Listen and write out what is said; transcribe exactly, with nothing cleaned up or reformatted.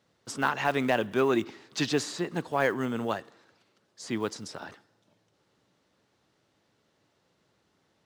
It's not having that ability to just sit in a quiet room and what? See what's inside.